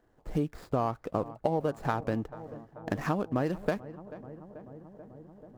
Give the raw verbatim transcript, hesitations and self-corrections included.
take stock of all that's happened and how it might affect